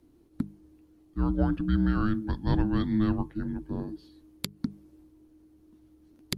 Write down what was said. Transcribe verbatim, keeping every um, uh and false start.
They were going to be married, but that event never came to pass.